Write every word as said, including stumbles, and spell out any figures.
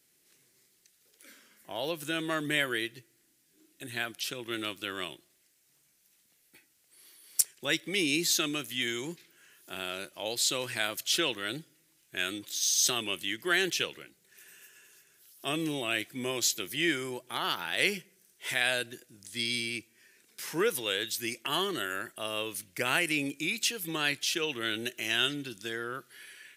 All of them are married and have children of their own. Like me, some of you uh, also have children, and some of you grandchildren. Unlike most of you, I had the privilege, the honor of guiding each of my children and their